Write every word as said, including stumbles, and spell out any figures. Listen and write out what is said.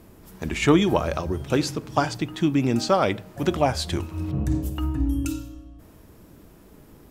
And to show you why, I'll replace the plastic tubing inside with a glass tube.